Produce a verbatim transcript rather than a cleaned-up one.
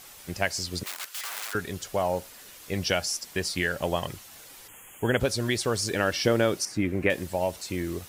in Texas was one hundred twelve in just this year alone. We're going to put some resources in our show notes so you can get involved to